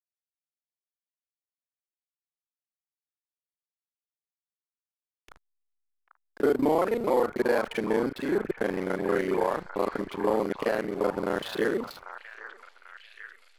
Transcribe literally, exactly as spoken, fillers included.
Good morning or good afternoon to you, depending on where you are. Welcome to Roland Academy Webinar Series.